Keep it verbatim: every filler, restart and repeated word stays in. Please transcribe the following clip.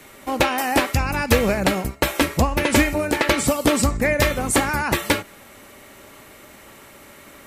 Onda é a cara do verão. Homens e mulheres soltos vão querer dançar.